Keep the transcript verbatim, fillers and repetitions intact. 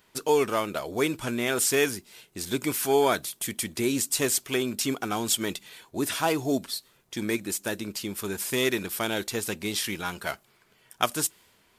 All-rounder Wayne Parnell says he's looking forward to today's test playing team announcement with high hopes to make the starting team for the third and the final test against Sri Lanka. After